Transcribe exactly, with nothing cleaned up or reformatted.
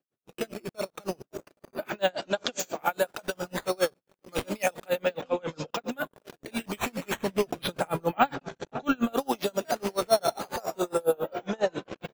كان في اطار القانون. احنا نقف على قدم المساواه مع جميع القائمين القوائم المقدمه اللي بيكون في الصندوق باش نتعاملوا معاه. كل ما روج من ان الوزاره اعطت مال